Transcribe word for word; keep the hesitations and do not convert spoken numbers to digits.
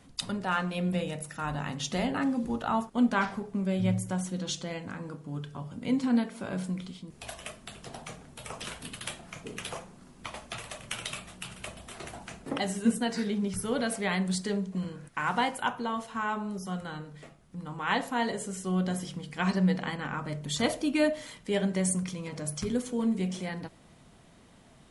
Und da nehmen wir jetzt gerade ein Stellenangebot auf und da gucken wir jetzt, dass wir das Stellenangebot auch im Internet veröffentlichen. Also es ist natürlich nicht so, dass wir einen bestimmten Arbeitsablauf haben, sondern im Normalfall ist es so, dass ich mich gerade mit einer Arbeit beschäftige. Währenddessen klingelt das Telefon. Wir klären das.